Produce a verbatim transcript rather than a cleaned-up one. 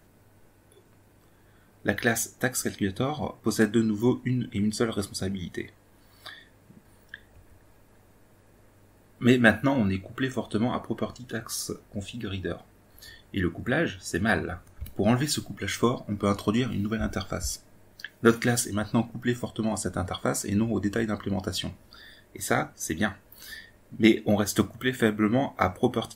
La classe TaxCalculator possède de nouveau une et une seule responsabilité. Mais maintenant, on est couplé fortement à PropertyTaxConfigReader. Et le couplage, c'est mal. Pour enlever ce couplage fort, on peut introduire une nouvelle interface. Notre classe est maintenant couplée fortement à cette interface et non aux détails d'implémentation. Et ça, c'est bien. Mais on reste couplé faiblement à PropertyTax.